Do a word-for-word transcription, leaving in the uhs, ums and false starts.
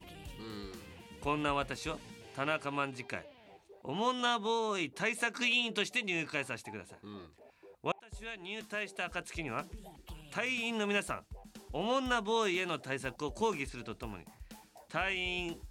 うん、こんな私を田中卍会おもんなボーイ対策委員として入会させてください、うん、私は入隊した暁には隊員の皆さんおもんなボーイへの対策を講義するとともに隊員